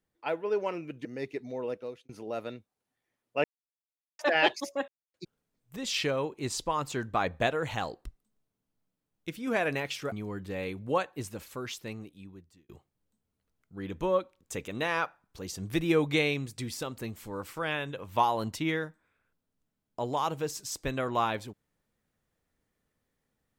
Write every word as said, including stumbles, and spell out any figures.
I really wanted to make it more like Ocean's Eleven. Like stacks. This show is sponsored by BetterHelp. If you had an extra in your day, what is the first thing that you would do? Read a book, take a nap, play some video games, do something for a friend, volunteer. A lot of us spend our lives